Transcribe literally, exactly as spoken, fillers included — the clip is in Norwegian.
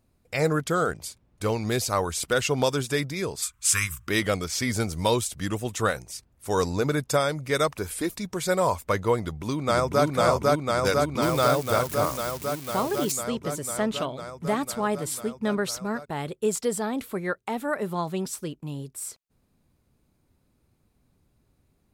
and returns. Don't miss our special Mother's Day deals. Save big on the season's most beautiful trends. For a limited time, get up to fifty percent off by going to Blue Nile dot com. Quality sleep is essential. That's why the Sleep Number Smart Bed is designed for your ever-evolving sleep needs.